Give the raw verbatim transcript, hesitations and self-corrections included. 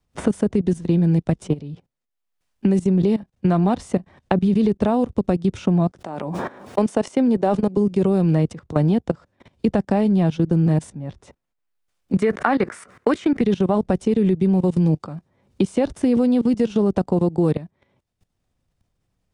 с этой безвременной потерей. На Земле, на Марсе объявили траур по погибшему Октару. Он совсем недавно был героем на этих планетах, и такая неожиданная смерть. Дед Алекс очень переживал потерю любимого внука, и сердце его не выдержало такого горя.